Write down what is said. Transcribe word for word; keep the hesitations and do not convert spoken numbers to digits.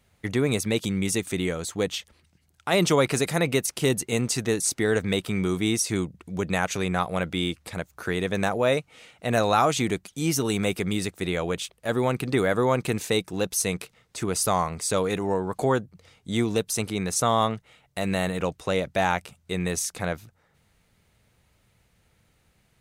you're doing is making music videos, which I enjoy because it kind of gets kids into the spirit of making movies who would naturally not want to be kind of creative in that way. And it allows you to easily make a music video, which everyone can do. Everyone can fake lip sync to a song. So it will record you lip syncing the song, and then it'll play it back in this kind of